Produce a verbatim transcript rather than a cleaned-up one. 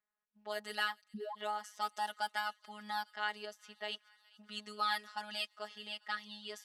बदला र सतर्कतापूर्ण कार्यसितै विद्वानहरूले कहिलेकाहीँ यस